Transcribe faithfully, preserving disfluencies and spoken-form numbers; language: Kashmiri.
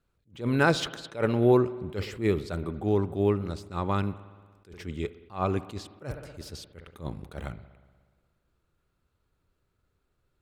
جمناسٹکس کرن وول دۄشوٕیو زنٛگہٕ گول گول نژناوان تہٕ چھُ یہِ آلہٕ کِس پرٛٮ۪تھ حصس پٮ۪ٹھ کٲم کران۔